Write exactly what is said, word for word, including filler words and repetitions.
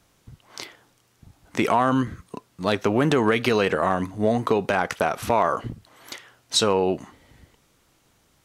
the arm, like the window regulator arm, won't go back that far. So